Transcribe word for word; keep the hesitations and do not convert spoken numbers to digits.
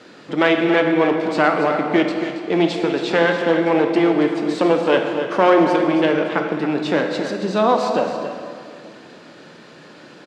Maybe, maybe we want to put out like a good image for the church. Maybe we want to deal with some of the crimes that we know that have happened in the church. It's a disaster.